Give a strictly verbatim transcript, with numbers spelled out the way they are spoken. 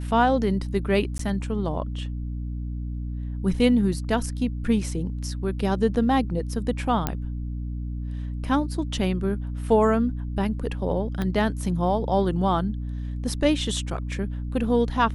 filed into the great central lodge, within whose dusky precincts were gathered the magnates of the tribe. Council chamber, forum, banquet hall, and dancing hall all in one, the spacious structure could hold half